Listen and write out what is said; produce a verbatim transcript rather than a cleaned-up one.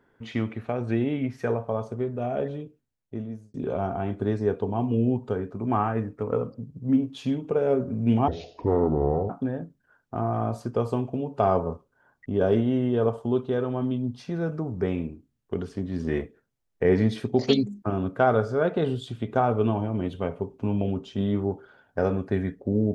tinha o que fazer e se ela falasse a verdade, eles, a, a empresa ia tomar multa e tudo mais. Então ela mentiu para mascarar, né, a situação como estava. E aí ela falou que era uma mentira do bem, por assim dizer. Aí a gente ficou Sim. pensando, cara, será que é justificável? Não, realmente, vai, foi por um bom motivo, ela não teve culpa.